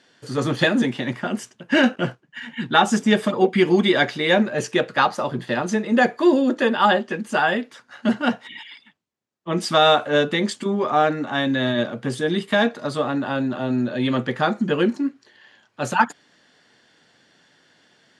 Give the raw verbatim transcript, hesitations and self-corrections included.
du das im Fernsehen kennen kannst. Lass es dir von Opi Rudi erklären. Es gab es auch im Fernsehen in der guten alten Zeit. Und zwar äh, denkst du an eine Persönlichkeit, also an, an, an jemand Bekannten, Berühmten, äh, sagst